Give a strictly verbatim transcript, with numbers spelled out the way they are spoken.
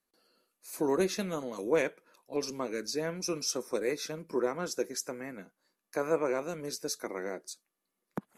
Floreixen en la web els magatzems on s'ofereixen programes d'aquesta mena, cada vegada més descarregats.